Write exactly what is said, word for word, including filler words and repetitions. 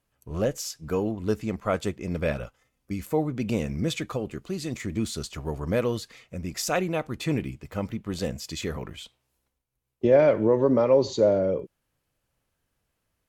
Let's Go Lithium Project in Nevada. Before we begin, Mister Coulter, please introduce us to Rover Metals and the exciting opportunity the company presents to shareholders. Yeah, Rover Metals, uh,